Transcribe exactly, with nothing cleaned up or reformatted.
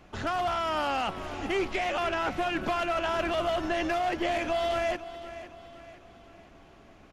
¡Java! ¡Y qué golazo el palo largo donde no llegó!